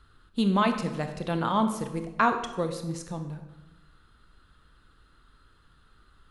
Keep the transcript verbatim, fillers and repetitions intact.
He might have left it unanswered without gross misconduct.